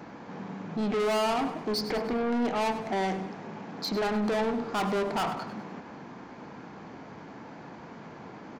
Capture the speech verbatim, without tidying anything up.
Eudora is dropping me off at Jelandong Harbour Park.